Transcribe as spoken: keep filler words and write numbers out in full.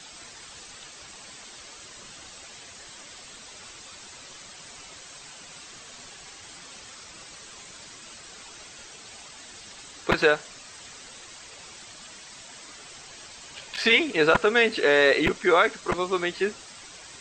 Pois é. Sim, exatamente. É, e o pior é que provavelmente